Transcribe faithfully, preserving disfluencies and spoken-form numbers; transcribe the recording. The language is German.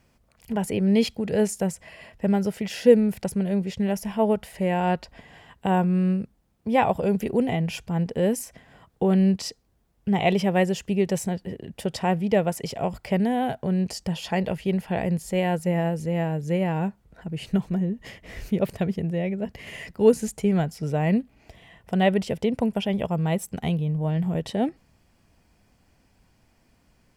Was eben nicht gut ist, dass wenn man so viel schimpft, dass man irgendwie schnell aus der Haut fährt, ähm, ja auch irgendwie unentspannt ist. Und na ehrlicherweise spiegelt das total wider, was ich auch kenne. Und das scheint auf jeden Fall ein sehr, sehr, sehr, sehr, habe ich nochmal, wie oft habe ich ein sehr gesagt, großes Thema zu sein. Von daher würde ich auf den Punkt wahrscheinlich auch am meisten eingehen wollen heute.